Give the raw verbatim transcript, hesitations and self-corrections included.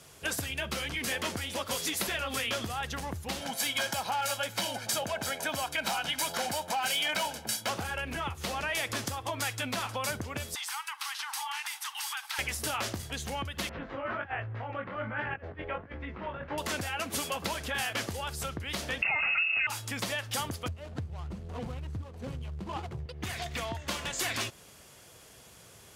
The scene I burn, you never be like cause she's settling. Elijah a fool, see you the harder they fall. So I drink till I can hardly recall a party at all. I've had enough, why they acting tough, I'm acting up. I don't put M Cs under pressure, Ryan into all that faggot stuff. This rhyme addiction's so bad, I'm gonna go mad. Pick up fifties for their thoughts and add them to my vocab. If life's a bitch, then cause death comes for everyone. And when it's your turn, you fuck. Let's go on a second.